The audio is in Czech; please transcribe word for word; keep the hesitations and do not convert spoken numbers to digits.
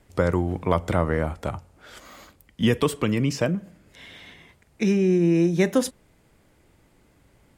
Peru La Traviata. Je to splněný sen? Je to